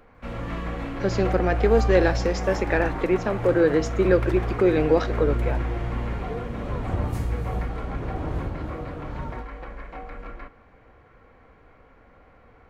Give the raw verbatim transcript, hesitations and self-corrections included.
Los informativos de La Sexta se caracterizan por el estilo crítico y lenguaje coloquial.